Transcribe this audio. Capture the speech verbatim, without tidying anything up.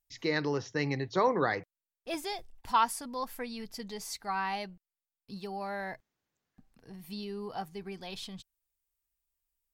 scandalous thing in its own right. Is it possible for you to describe your view of the relationship